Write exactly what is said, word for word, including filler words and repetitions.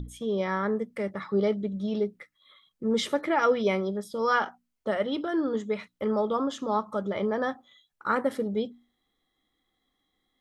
انتي عندك تحويلات بتجيلك؟ مش فاكرة قوي يعني، بس هو تقريبا مش بيح... الموضوع مش معقد، لان انا قاعدة في البيت